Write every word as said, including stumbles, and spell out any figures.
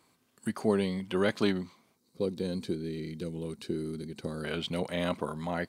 recording directly plugged into the double oh two. The guitar has no amp or mic